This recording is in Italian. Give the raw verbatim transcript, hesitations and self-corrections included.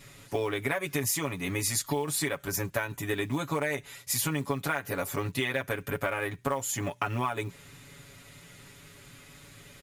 Dopo le gravi tensioni dei mesi scorsi, i rappresentanti delle due Coree si sono incontrati alla frontiera per preparare il prossimo annuale incontro